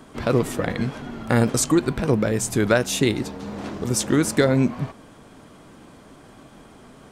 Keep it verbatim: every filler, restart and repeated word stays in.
pedal frame, and I screwed the pedal base to that sheet, with the screws going